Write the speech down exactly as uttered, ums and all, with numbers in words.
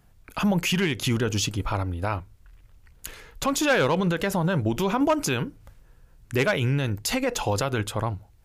한번 귀를 기울여 주시기 바랍니다. 청취자 여러분들께서는 모두 한 번쯤 내가 읽는 책의 저자들처럼